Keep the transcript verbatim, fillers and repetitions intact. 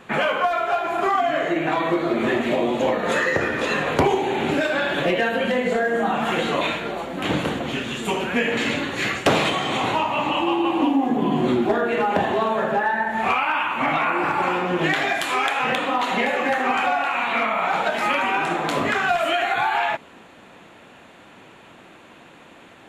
How quickly things fall apart. It doesn't take very much. Just took the pin. Working on that lower back. Ah! Yes! Get off, get off.